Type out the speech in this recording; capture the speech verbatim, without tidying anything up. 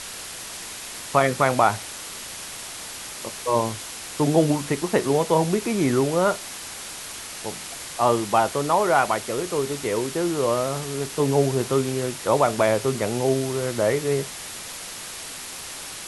Khoan khoan bà. Ờ, tôi ngu thì có thiệt luôn á, tôi không biết cái gì luôn á. Ừ, bà tôi nói ra bà chửi tôi tôi chịu chứ, ờ, tôi ngu thì tôi chỗ bạn bè tôi nhận ngu để